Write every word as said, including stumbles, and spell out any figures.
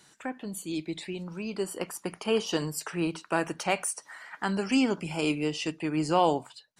discrepancy between readers' expectations created by the text and the real behavior should be resolved.